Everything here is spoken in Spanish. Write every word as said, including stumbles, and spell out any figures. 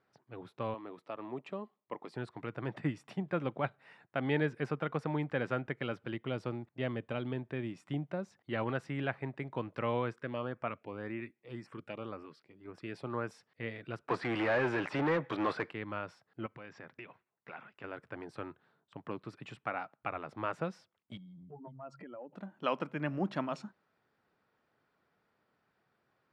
Me gustó, me gustaron mucho por cuestiones completamente distintas, lo cual también es, es otra cosa muy interesante, que las películas son diametralmente distintas y aún así la gente encontró este mame para poder ir y disfrutar de las dos. Que digo, si eso no es eh, las posibilidades del cine, pues no sé qué más lo puede ser. Digo, claro, hay que hablar que también son, son productos hechos para, para las masas. Y uno más que la otra. La otra tiene mucha masa.